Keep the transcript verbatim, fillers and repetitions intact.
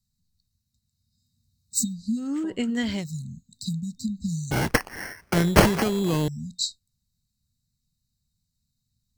For who in the heaven can be compared unto the Lord?